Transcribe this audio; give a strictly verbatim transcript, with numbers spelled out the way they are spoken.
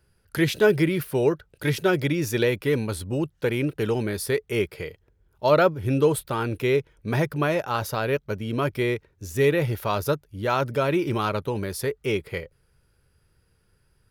کرشنا گری فورٹ کرشنا گری ضلع کے مضبوط ترین قلعوں میں سے ایک ہے اور اب ہندوستان کے محکمہ آثار قدیمہ کے زیر حفاظت یادگاری عمارتوں میں سے ایک ہے۔